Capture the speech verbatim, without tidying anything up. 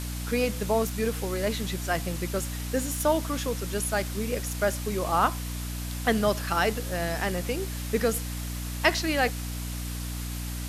create the most beautiful relationships, I think, because this is so crucial to just like really express who you are and not hide uh, anything, because actually like